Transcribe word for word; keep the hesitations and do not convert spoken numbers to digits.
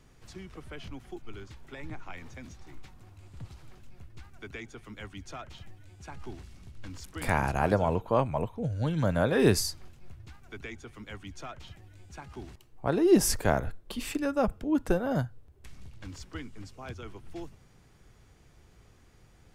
Two professional footballers playing at high intensity. The data from every touch, tackle, and sprint. Caralho, maluco, ó, maluco ruim, mano. Olha isso. The data from every touch, tackle. Olha isso, cara. Que filha da puta, né? And sprint inspires over four